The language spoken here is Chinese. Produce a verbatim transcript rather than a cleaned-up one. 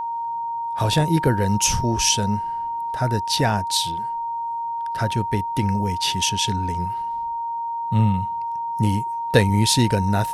好像一个人出生，他的价值他就被定位其实是零。嗯，你等于是一个 nothing，